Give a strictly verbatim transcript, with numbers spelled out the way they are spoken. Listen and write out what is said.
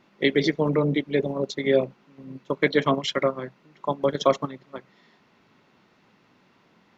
এই বেশি phone tone টিপলে তোমার হচ্ছে গিয়া চোখের যে সমস্যাটা হয়, কম বয়সে চশমা নিতে হয়।